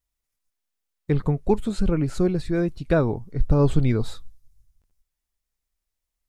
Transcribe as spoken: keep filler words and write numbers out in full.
El concurso se realizó en la ciudad de Chicago, Estados Unidos.